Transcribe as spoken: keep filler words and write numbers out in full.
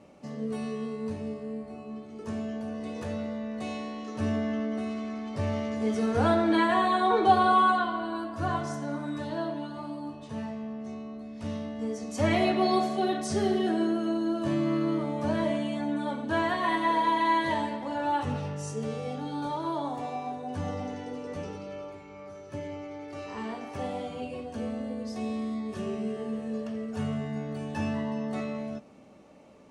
There's a rundown bar across the railroad tracks. There's a table for two way in the back where I sit alone. I think losing you.